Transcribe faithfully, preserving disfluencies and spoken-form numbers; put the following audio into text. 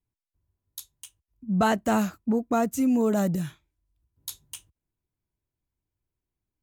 Bàtà pupa tí mo rà dà?